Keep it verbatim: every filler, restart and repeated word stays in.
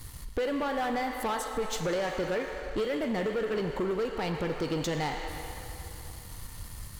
பெரும்பாலான fast pitch விளையாட்டுகள் இரண்டு நடுவர்களின் குழுவை பயன்படுத்துகின்றன.